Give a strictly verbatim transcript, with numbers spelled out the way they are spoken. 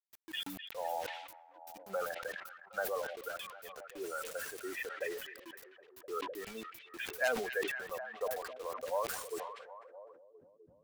és is a melegek megalapozásaként a félelmeskedése teljesen történni, és az elmúlt egy hónap tapasztalata az, hogy